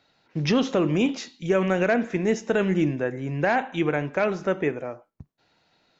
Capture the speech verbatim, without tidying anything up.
Just al mig hi ha una gran finestra amb llinda, llindar i brancals de pedra.